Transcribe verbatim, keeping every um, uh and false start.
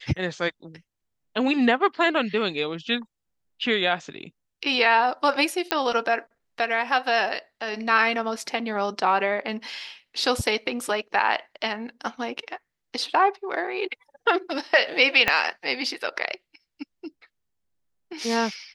And it's like, and we never planned on doing it. It was just curiosity. Yeah, well, it makes me feel a little bit better. I have a, a nine, almost ten year old daughter, and she'll say things like that. And I'm like, should I be worried? But maybe not. Maybe she's okay. Yeah.